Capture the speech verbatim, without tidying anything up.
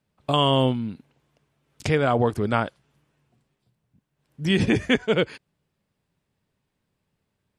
Um, K that I worked with, not. Yeah.